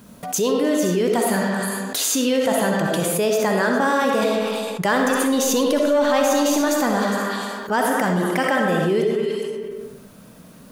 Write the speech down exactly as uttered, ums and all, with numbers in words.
神宮寺勇太さん、岸優太さんと結成したナンバーアイで元日に新曲を配信しましたが、わずかみっかかんで YouTube